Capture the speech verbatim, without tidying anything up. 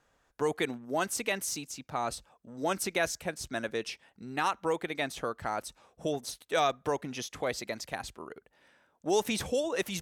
Broken once against Tsitsipas, once against Kecmanovic, not broken against Hurkacz, holds uh, broken just twice against Casper Ruud. Well, if he's whole, if he's